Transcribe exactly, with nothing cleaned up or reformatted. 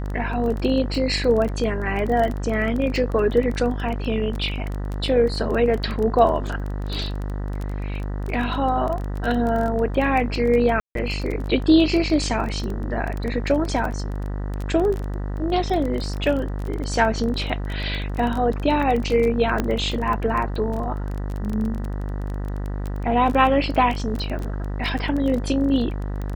然后我第一只是我捡来的，捡来那只狗就是中华田园犬，就是所谓的土狗嘛。然后呃，我第二只养的是，就第一只是小型的，就是中小型中应该算是中小型犬，然后第二只养的是拉布拉多，嗯，然后拉布拉多是大型犬嘛，然后他们就经历